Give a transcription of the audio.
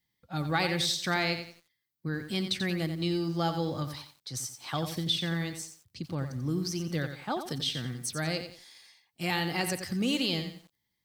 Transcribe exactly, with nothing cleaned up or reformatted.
a writer's strike. We're entering a new level of just health insurance. People are losing their health insurance, right? And as a comedian,